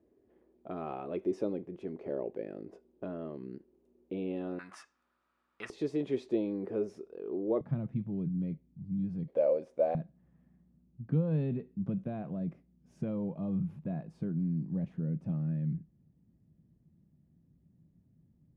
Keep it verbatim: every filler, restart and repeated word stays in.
Uh, like they sound like the Jim Carroll Band. Um, and it's just interesting because what kind of people would make music that was that good, but that like so of that certain retro time?